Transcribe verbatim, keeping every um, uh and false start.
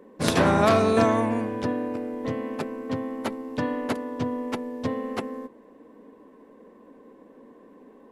Shalom.